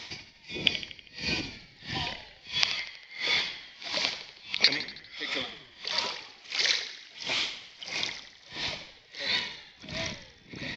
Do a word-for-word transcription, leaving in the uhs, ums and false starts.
Come in. Take your line.